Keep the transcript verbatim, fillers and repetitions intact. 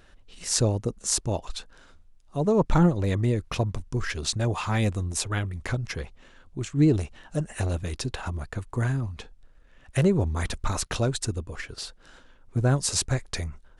he saw that the spot, although apparently a mere clump of bushes no higher than the surrounding country, was really an elevated hummock of ground. Anyone might have passed close to the bushes, without suspecting